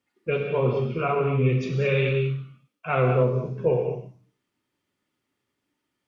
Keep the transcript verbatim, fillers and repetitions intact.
that was flowing its way out of the pole.